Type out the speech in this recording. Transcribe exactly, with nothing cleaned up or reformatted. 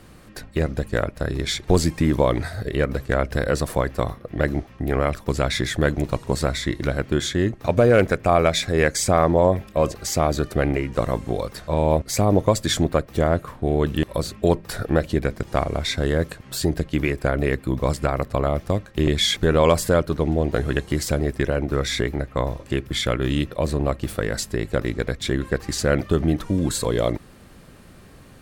érdekelte és pozitívan érdekelte ez a fajta megnyilatkozási és megmutatkozási lehetőség. A bejelentett álláshelyek száma az százötvennégy darab volt. A számok azt is mutatják, hogy az ott meghirdetett álláshelyek szinte kivétel nélkül gazdára találtak, és például azt el tudom mondani, hogy a készenléti rendőrségnek a képviselői azonnal kifejezték elégedettségüket, hiszen több mint húsz olyan